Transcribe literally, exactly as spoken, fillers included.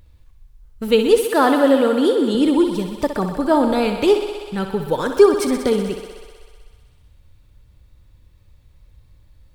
Venice కాలువలలోని నీరు ఎంత కంపుగా ఉన్నాయంటే నాకు వాంతి వచ్చినట్టయింది.